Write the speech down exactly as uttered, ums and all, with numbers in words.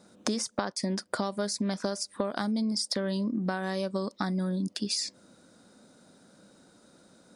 This patent covers methods for administering variable annuities.